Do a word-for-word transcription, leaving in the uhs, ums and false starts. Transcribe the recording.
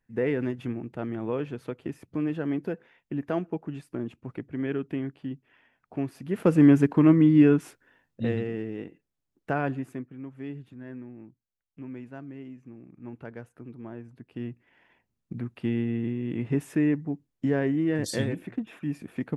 ideia, né, de montar minha loja, só que esse planejamento, é- ele tá um pouco distante, porque primeiro eu tenho que conseguir fazer minhas economias, Uhum. é, tá ali sempre no verde, né, no, no mês a mês, não, não tá gastando mais do que, do que recebo, e aí é, é- Sim. fica difícil, fica